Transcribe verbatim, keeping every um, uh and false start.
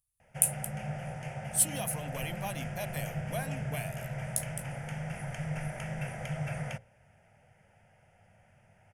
Suya from Guarimpa di Pepe, well, well.